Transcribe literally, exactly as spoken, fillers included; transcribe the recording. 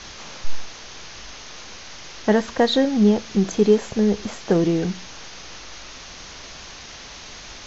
расскажи мне интересную историю